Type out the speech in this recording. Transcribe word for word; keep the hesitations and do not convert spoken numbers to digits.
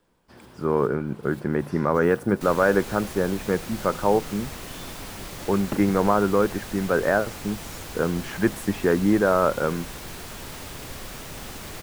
So im Ultimate Team. Aber jetzt mittlerweile kannst du ja nicht mehr FIFA kaufen und gegen normale Leute spielen, weil erstens ähm, schwitzt sich ja jeder ähm,